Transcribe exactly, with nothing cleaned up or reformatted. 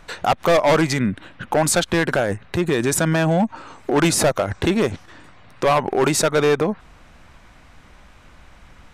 आपका ओरिजिन कौन सा स्टेट का है, ठीक है। जैसे मैं हूँ उड़ीसा का, ठीक है, तो आप उड़ीसा का दे दो।